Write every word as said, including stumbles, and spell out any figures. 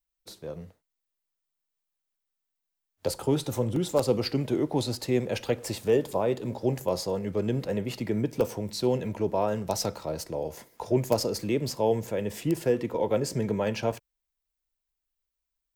werden. Das größte von Süßwasser bestimmte Ökosystem erstreckt sich weltweit im Grundwasser und übernimmt eine wichtige Mittlerfunktion im globalen Wasserkreislauf. Grundwasser ist Lebensraum für eine vielfältige Organismengemeinschaft,